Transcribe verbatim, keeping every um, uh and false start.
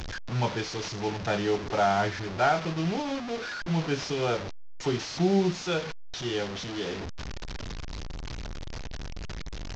uma pessoa se voluntariou para ajudar todo mundo, uma pessoa foi expulsa, que é o que é